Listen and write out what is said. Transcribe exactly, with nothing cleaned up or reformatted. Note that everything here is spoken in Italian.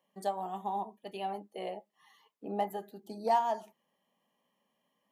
Mangiavano praticamente in mezzo a tutti gli altri.